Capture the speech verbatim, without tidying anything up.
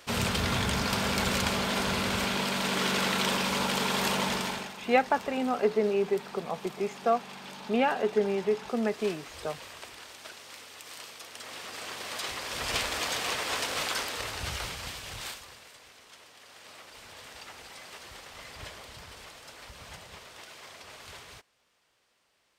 Ŝia patrino edziniĝis kun oficisto, mia edziniĝis kun metiisto.